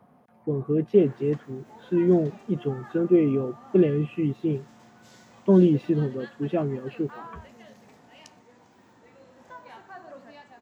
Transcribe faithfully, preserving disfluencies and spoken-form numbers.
混合键截图是用一种针对有不连续性动力系统的图像描述法。